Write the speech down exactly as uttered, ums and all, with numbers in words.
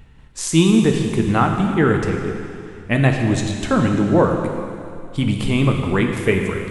Seeing that he could not be irritated, and that he was determined to work, he became a great favorite.